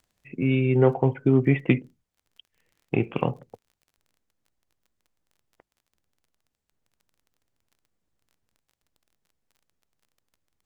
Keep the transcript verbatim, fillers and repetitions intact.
e não conseguiu vestir. E pronto.